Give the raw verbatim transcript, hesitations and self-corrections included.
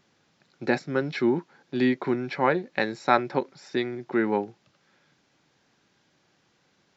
Desmond Choo Lee Khoon Choy and Santokh Singh Grewal